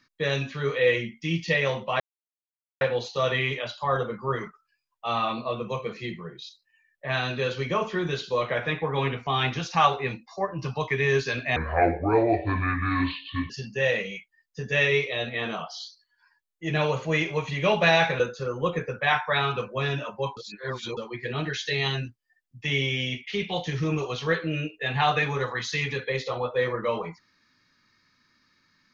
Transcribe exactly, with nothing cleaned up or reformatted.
been through a detailed Bible study as part of a group um, of the book of Hebrews. And as we go through this book, I think we're going to find just how important a book it is and, and how relevant it is to today, today and, and us. You know, if we if you go back and to look at the background of when a book was written, so that we can understand the people to whom it was written and how they would have received it based on what they were going through.